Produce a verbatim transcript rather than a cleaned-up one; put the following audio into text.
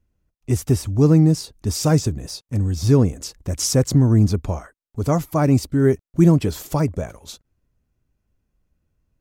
It's this willingness, decisiveness, and resilience that sets Marines apart. With our fighting spirit, we don't just fight battles.